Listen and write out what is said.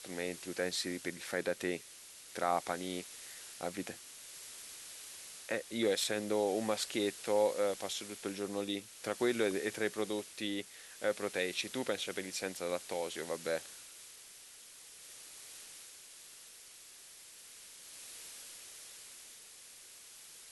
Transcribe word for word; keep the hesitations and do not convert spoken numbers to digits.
strumenti, utensili per il fai da te, trapani, avvite. Eh, io essendo un maschietto eh, passo tutto il giorno lì, tra quello e, e tra i prodotti eh, proteici. Tu pensa per il senza lattosio, vabbè.